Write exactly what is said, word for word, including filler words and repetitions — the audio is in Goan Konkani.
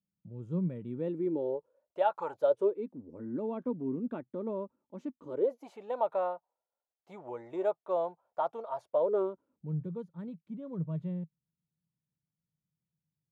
म्हजो मेडीवेल विमो त्या खर्चाचो एक व्हडलो वांटो भरून काडटलो अशें खरेंच दिशिल्लें म्हाका. ती व्हडली रक्कम तातूंत आसपावना म्हणटकच आनीक कितें म्हणपाचें?